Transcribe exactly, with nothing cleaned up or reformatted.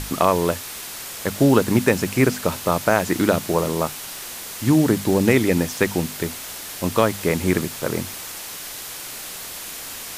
alle ja kuulet, miten se kirskahtaa pääsi yläpuolella, juuri tuo neljännes sekunti on kaikkein hirvittävin.